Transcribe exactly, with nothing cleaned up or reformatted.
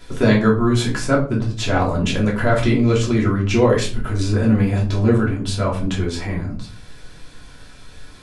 With anger, Bruce accepted the challenge, and the crafty English leader rejoiced because his enemy had delivered himself into his hands.